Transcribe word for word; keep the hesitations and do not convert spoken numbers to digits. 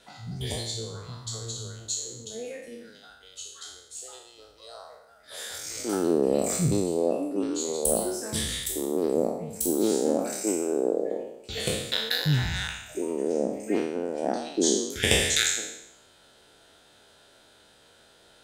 Toy Story, Toy Story two, Rated M. Nature to Infinity and Beyond.